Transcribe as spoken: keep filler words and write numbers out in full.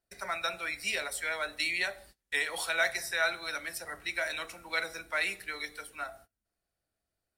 está mandando hoy día la ciudad de Valdivia. Eh, ojalá que sea algo que también se replica en otros lugares del país. Creo que esto es una